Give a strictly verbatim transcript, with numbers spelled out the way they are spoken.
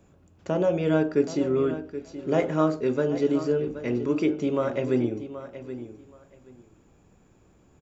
Tanah Merah Kechil Road, Lighthouse Evangelism and Bukit Timah Avenue.